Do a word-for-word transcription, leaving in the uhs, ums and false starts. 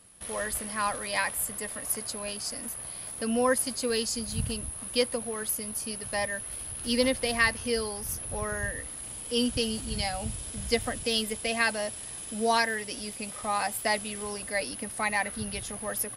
horse and how it reacts to different situations. The more situations you can get the horse into, the better. Even if they have hills or anything, you know, different things. If they have a water that you can cross, that'd be really great. You can find out if you can get your horse across.